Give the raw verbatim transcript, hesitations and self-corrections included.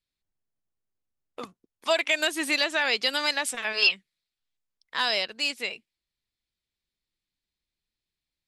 Porque no sé si la sabe, yo no me la sabía. A ver, dice,